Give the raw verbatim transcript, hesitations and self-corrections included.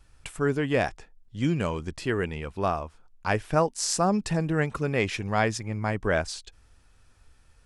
Further yet, you know the tyranny of love. I felt some tender inclination rising in my breast.